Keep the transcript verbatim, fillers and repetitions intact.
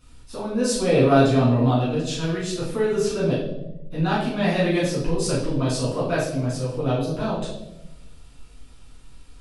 So in this way, Radyon Romanovich, I reached the furthest limit. In knocking my head against the post, I pulled myself up, asking myself what I was about.